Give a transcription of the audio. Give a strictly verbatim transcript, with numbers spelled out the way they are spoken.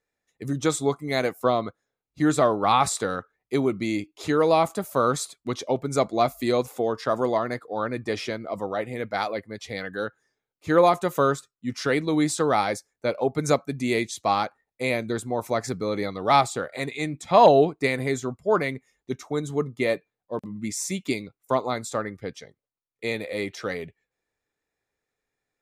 If you're just looking at it from, here's our roster, it would be Kirilloff to first, which opens up left field for Trevor Larnach or an addition of a right-handed bat like Mitch Haniger. Kirilloff to first, you trade Luis Arraez, that opens up the D H spot, and there's more flexibility on the roster. And in tow, Dan Hayes reporting, the Twins would get or would be seeking frontline starting pitching in a trade.